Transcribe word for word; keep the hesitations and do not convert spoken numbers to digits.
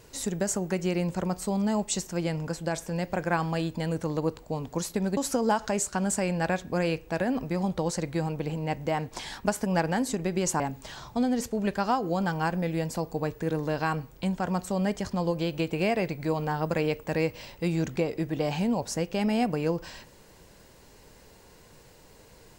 Сүрбәс Алгадери информационное общество ен государственная программа итнен ытылдыгыт конкурс төмөгү сыла кайсканы сайыннарар проекттарын бегон тогуз регион билгеннерде. Бастыңнарынан сүрбе беса. Онын республикага он аңар миллион салкобай тырылдыга. Информационный технология гетигер регионнагы проекттары өйүрге үбүлэхин опсай кемeye быйыл